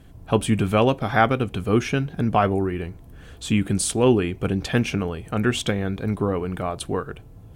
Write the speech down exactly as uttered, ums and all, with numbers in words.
helps you develop a habit of devotion and Bible reading, so you can slowly but intentionally understand and grow in God's Word.